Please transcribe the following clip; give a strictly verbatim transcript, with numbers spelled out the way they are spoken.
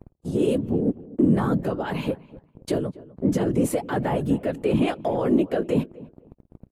یہ بو ناگوار ہے، چلو جلدی سے ادائیگی کرتے ہیں اور نکلتے ہیں۔